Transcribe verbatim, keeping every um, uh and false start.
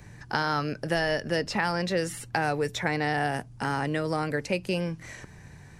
Um, the, the challenges uh, with China uh, no longer taking